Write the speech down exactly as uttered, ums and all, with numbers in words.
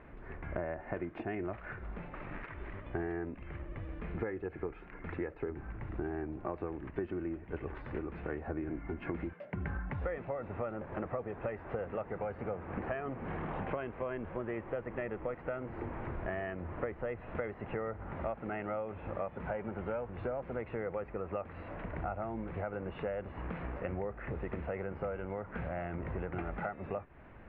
uh, heavy chain lock, and very difficult to get through, and also visually it looks, it looks very heavy and, and chunky. It's very important to find an, an appropriate place to lock your bicycle in town. To try and find one of these designated bike stands. Um, very safe, very secure, off the main road, off the pavement as well. You should also make sure your bicycle is locked at home, if you have it in the shed, in work, if you can take it inside and work, um, if you live in an apartment block.